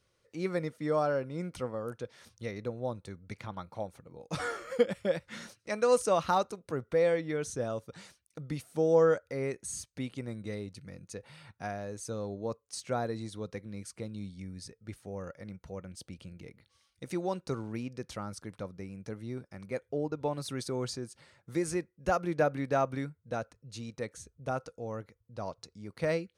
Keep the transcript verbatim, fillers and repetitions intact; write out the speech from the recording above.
even if you are an introvert, yeah, you don't want to become uncomfortable. And also how to prepare yourself before a speaking engagement. Uh, so what strategies, what techniques can you use before an important speaking gig? If you want to read the transcript of the interview and get all the bonus resources, visit w w w dot g tex dot org dot u k